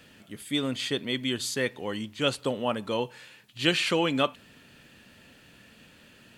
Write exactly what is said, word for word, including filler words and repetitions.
you're feeling shit, maybe you're sick, or you just don't want to go, just showing up